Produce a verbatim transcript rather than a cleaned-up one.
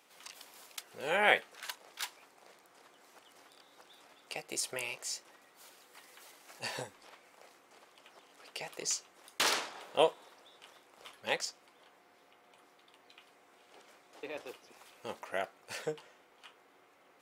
Alright. Get this, Max. Get this. Oh. Max? Yeah, that's... Oh, crap.